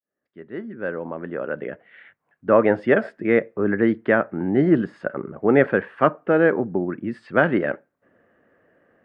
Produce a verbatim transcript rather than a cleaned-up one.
skriver om man vill göra det. Dagens gäst är Ulrika Nielsen. Hon är författare och bor i Sverige.